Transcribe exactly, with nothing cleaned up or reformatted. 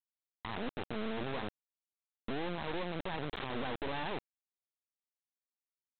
รู้ไงเรื่องมันกลายเป็นข่าวใหญ่ไปแล้ว